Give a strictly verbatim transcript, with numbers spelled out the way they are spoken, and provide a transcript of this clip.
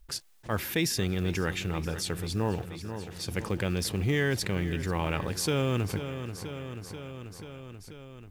are facing in the direction of that surface normal. So if I click on this one here, it's going to draw it out like so, and if I